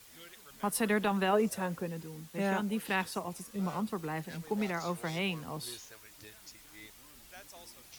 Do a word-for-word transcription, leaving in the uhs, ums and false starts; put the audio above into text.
Had zij er dan wel iets aan kunnen doen? Weet ja. je, en die vraag zal altijd in mijn antwoord blijven. En kom je daar overheen als